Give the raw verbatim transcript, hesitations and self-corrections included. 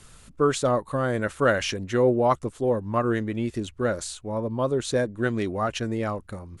burst out crying afresh, and Joe walked the floor muttering beneath his breath, while the mother sat grimly watching the outcome.